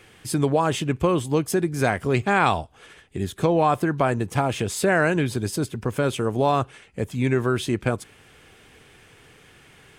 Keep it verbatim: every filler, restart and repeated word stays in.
And the Washington Post looks at exactly how. It is co-authored by Natasha Sarin, who's an assistant professor of law at the University of Pennsylvania.